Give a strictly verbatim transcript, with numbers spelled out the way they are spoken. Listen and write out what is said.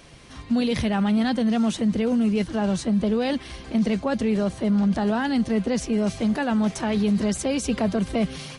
Muy ligera. Mañana tendremos entre uno y diez grados en Teruel, entre cuatro y doce en Montalbán, entre tres y doce en Calamocha y entre seis y catorce